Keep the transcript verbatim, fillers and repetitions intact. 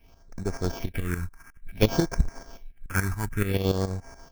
the first tutorial. That's it. I hope uh,